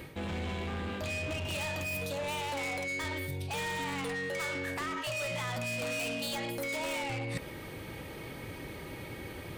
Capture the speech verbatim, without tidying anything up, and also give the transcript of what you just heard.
Make me upset, I'm scared, I'm cracking without you. Make me upset.